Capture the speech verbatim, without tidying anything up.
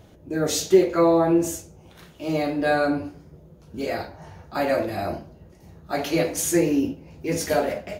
they're stick-ons, and um, yeah, I don't know. I can't see. It's got a